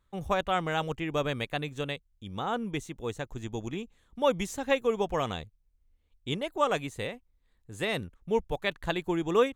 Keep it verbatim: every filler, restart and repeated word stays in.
অংশ এটাৰ মেৰামতিৰ বাবে মেকানিকজনে ইমান বেছি পইচা খুজিব বুলি মই বিশ্বাসেই কৰিব পৰা নাই! এনেকুৱা লাগিছে যেন মোৰ পকেট খালী কৰিবলৈ